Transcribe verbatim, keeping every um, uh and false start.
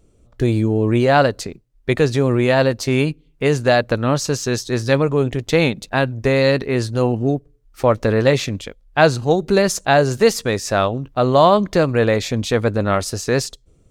to your reality. Because your reality is that the narcissist is never going to change and there is no hope for the relationship. As hopeless as this may sound, a long-term relationship with the narcissist